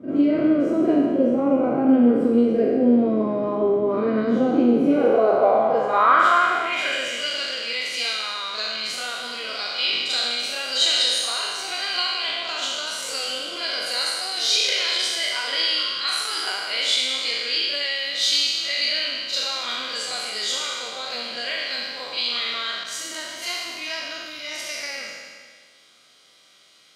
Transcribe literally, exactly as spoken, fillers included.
Suntem câțiva locatari nemulțumiți de cum au amenajat inițial acum câțiva ani. Am primit să se sesizeze către Direcția de Administrare a Fondului Locativ, ce administrează și acest parc, să vedem dacă ne pot ajuta să-l îmbunătățească și prin aceste alei asfaltate și neîmpietruite și, evident, ceva mai multe spații de joacă, poate un teren pentru copii mai mari. Sunt atâția copii la blocurile astea care